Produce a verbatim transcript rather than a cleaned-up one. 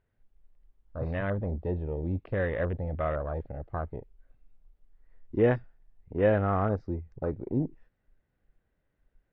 Like now everything's digital. We carry everything about our life in our pocket. Yeah, yeah. No, honestly, like